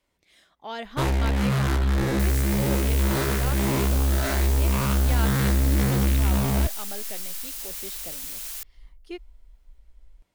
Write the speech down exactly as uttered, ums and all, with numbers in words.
और हम आगे बढ़ने की अमल करने की कोशिश करेंगे।